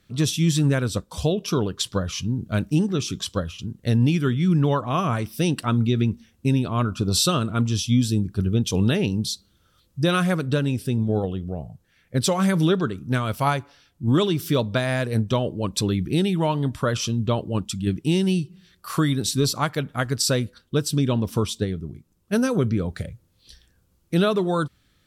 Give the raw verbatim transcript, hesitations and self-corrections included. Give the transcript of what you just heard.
just using that as a cultural expression, an English expression, and neither you nor I think I'm giving any honor to the Son, I'm just using the conventional names, then I haven't done anything morally wrong. And so I have liberty. Now, if I really feel bad and don't want to leave any wrong impression, don't want to give any credence to this, I could, I could say, let's meet on the first day of the week. And that would be okay. In other words,